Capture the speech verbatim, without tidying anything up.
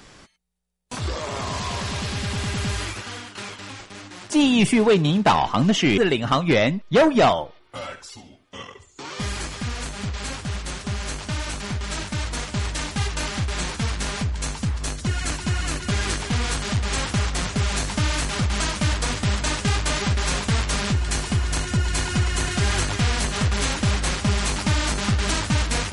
继续为您导航的是领航员悠悠。